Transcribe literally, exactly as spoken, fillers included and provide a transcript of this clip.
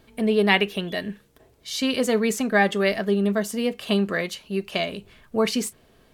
in the United Kingdom. She is a recent graduate of the University of Cambridge, U K, where she